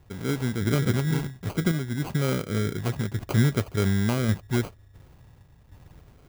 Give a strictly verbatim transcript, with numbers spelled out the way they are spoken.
Wtedy mówiliśmy właśnie o tych czynnikach, które mają wpływ